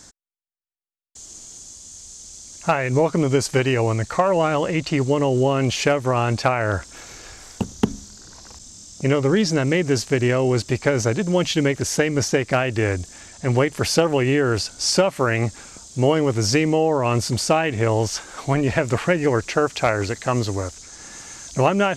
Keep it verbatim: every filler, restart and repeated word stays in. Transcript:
Hi, and welcome to this video on the Carlisle A T one oh one Chevron tire. You know, the reason I made this video was because I didn't want you to make the same mistake I did and wait for several years suffering mowing with a Z-mower on some side hills when you have the regular turf tires it comes with. Now, I'm not